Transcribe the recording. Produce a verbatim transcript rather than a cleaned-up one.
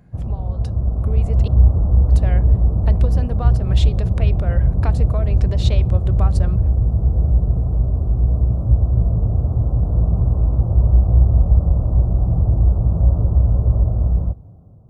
mold, grease it in water, and put on the bottom a sheet of paper cut according to the shape of the bottom.